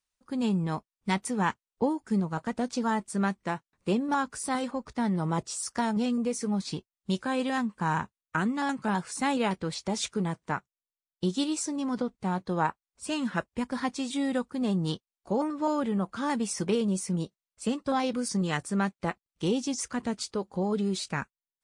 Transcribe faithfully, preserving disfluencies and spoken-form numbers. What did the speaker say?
ろくねんの夏は多くの画家たちが集まったデンマーク最北端の町スカーゲンで過ごし、ミカエル・アンカー、アンナ・アンカー夫妻らと親しくなった。イギリスに戻った後は、せんはっぴゃくはちじゅうろくねんにコーンウォールのカービスベイに住み、セントアイブスに集まった芸術家たちと交流した。